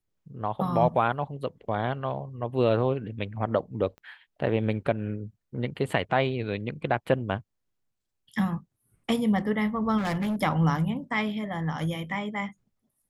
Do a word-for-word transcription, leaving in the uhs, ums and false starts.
Nó không bó Ờ. quá, nó không rộng quá, nó nó vừa thôi để mình hoạt động được, tại vì mình cần những cái sải tay rồi những cái đạp chân mà. Ờ. Ê, nhưng mà tôi đang phân vân là nên chọn loại ngắn tay hay là loại dài tay ta.